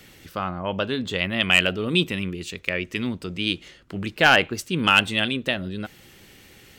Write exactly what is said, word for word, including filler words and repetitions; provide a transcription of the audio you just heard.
fa una roba del genere, ma è la Dolomiten invece che ha ritenuto di pubblicare queste immagini all'interno di una